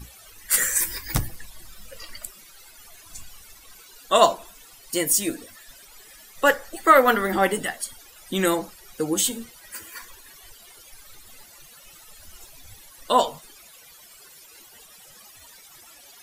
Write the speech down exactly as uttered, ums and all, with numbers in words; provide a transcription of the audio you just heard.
Oh, didn't see you there. But you're probably wondering how I did that. You know, the whooshing. Oh.